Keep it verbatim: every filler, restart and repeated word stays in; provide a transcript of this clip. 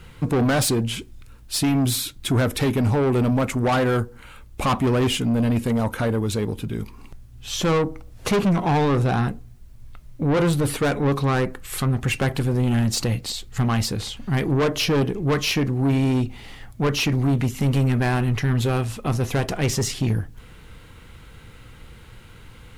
simple message seems to have taken hold in a much wider population than anything Al-Qaeda was able to do. So, taking all of that, what does the threat look like from the perspective of the United States, from ISIS? Right? What should what should we what should we be thinking about in terms of, of the threat to ISIS here?